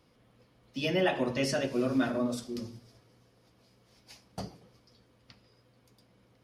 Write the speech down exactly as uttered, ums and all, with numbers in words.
Tiene la corteza de color marrón oscuro.